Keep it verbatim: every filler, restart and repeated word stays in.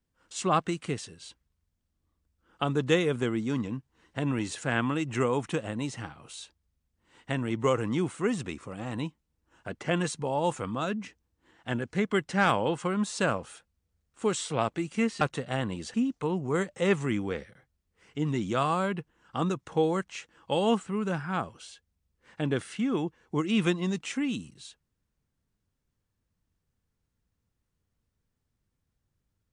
Sloppy kisses. On the day of the reunion, Henry's family drove to Annie's house. Henry brought a new frisbee for Annie, a tennis ball for Mudge, and a paper towel for himself, for sloppy kisses. Out to Annie's, people were everywhere, in the yard, on the porch, all through the house, and a few were even in the trees.